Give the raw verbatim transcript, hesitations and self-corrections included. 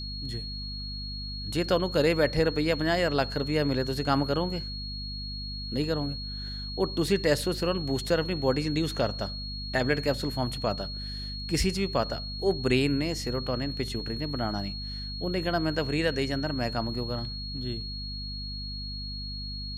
जी जे तुहानूं घरे बैठे रुपया पचास हज़ार लख रुपया मिले तुसीं काम करोगे? नहीं करोगे। वो तुसीं टेस्टोस्टेरोन बूस्टर अपनी बॉडी च इंड्यूस करता, टैबलेट कैप्सूल फॉर्म च पाता, किसी च भी पाता, वो ब्रेन ने सेरोटोनिन पिट्यूटरी ने बनाना नहीं। उन्हें कहना मैं तो फ्री दा देई जांदा, मैं काम क्यों करा जी।